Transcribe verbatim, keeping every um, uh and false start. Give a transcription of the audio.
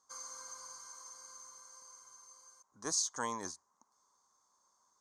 This screen is